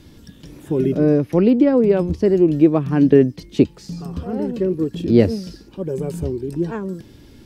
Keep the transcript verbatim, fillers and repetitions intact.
For Lydia? Uh, for Lydia, we have decided we'll give her one hundred chicks. one hundred Kenbro chicks? Yes. How does that sound, Lydia? Um,